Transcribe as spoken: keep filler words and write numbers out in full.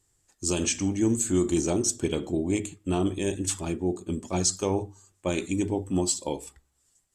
Sein Studium für Gesangspädagogik nahm er in Freiburg im Breisgau bei Ingeborg Most auf.